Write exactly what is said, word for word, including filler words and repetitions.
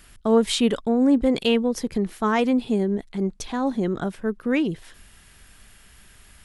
Oh, if she'd only been able to confide in him and tell him of her grief.